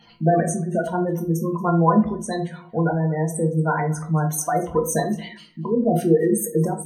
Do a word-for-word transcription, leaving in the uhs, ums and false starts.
Beim S und P fünfhundert sind es null Komma neun Prozent und an der Nasdaq sogar eins Komma zwei Prozent. Grund dafür ist, dass